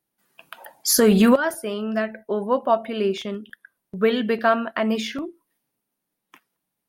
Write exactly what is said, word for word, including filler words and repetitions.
So you are saying that overpopulation will become an issue?